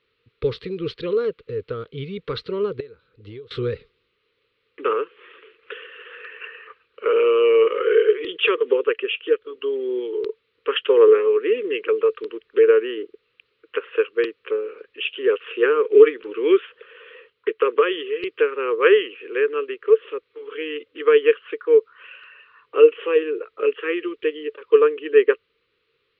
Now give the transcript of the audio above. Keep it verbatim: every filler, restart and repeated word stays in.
postindustriala eta hiri pastorala dela, diozue. Da. Uh, Itxak bordak eskiatu du pastorala hori, nik aldatu dut berari eta zerbait uh, eskiatzia hori buruz, eta bai herritarra bai lehen aldiko Zaturri ibai ertzeko altzail, altzairu tegietako langile